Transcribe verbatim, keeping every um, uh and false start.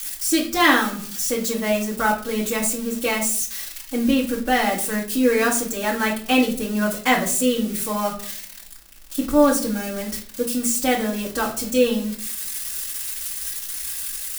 "Sit down," said Gervaise abruptly, addressing his guests, "and be prepared for a curiosity unlike anything you have ever seen before." He paused a moment, looking steadily at Doctor Dean.